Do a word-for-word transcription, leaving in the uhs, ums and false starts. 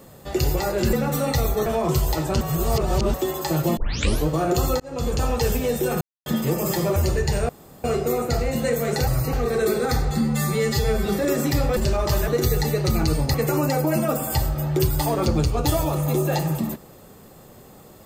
Lo que estamos de fiesta y vamos a pasar la contenta y toda esta gente paisana, sino que de verdad mientras ustedes sigan para este lado de la que sigue tocando, ¿que estamos de acuerdo? Ahora pues continuamos, dice.